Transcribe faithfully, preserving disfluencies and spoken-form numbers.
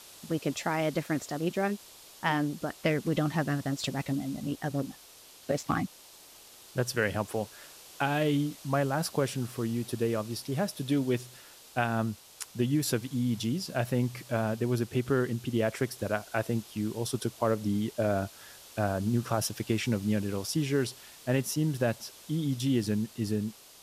we could try a different study drug, um, but there we don't have evidence to recommend any other baseline. That's very helpful. I my last question for you today obviously has to do with um, the use of E E Gs. I think uh, there was a paper in Pediatrics that I, I think you also took part of the uh, uh, new classification of neonatal seizures, and it seems that E E G is an is an